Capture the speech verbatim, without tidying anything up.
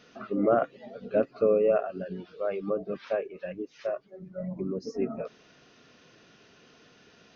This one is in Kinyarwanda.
nyuma gatoya ananirwa imodoka irahita imusiga